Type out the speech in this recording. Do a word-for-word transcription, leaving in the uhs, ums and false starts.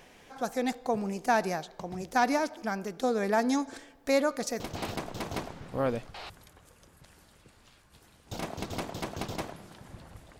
Actuaciones comunitarias, comunitarias durante todo el año, pero que se... Where are they?